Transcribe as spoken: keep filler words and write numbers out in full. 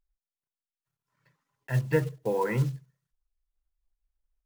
At that point,